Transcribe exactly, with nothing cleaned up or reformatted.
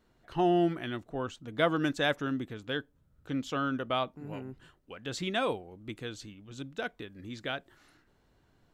home, and of course the government's after him because they're concerned about, mm-hmm. well, what does he know? Because he was abducted, and he's got